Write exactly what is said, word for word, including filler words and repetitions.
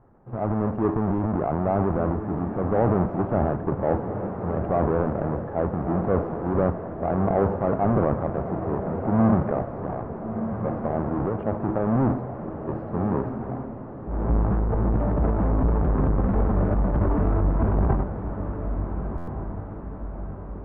Ich argumentiert hingegen, die Anlage werde für die Versorgungssicherheit gebraucht, etwa während eines kalten Winters oder bei einem Ausfall anderer Kapazitäten genügend Gas zu haben. Das waren die Wirtschaftlicher News. Bis zum nächsten Mal.